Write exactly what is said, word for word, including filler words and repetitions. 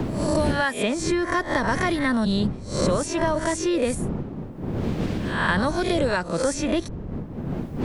は先週勝ったばかりなのに調子がおかしいです。あのホテルは今年でき